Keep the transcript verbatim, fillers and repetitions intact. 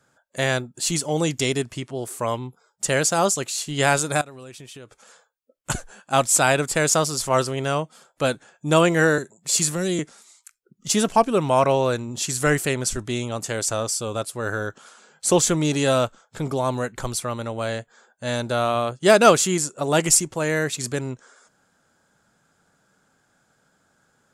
and she's only dated people from Terrace House. Like, she hasn't had a relationship outside of Terrace House as far as we know. But knowing her, she's very, she's a popular model, and she's very famous for being on Terrace House. So that's where her social media conglomerate comes from in a way. And uh, yeah, no, she's a legacy player. She's been